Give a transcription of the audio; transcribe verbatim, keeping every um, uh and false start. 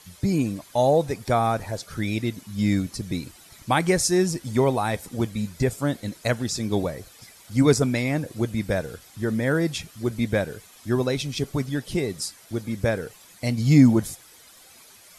being all that God has created you to be. My guess is your life would be different in every single way. You as a man would be better. Your marriage would be better. Your relationship with your kids would be better. And you would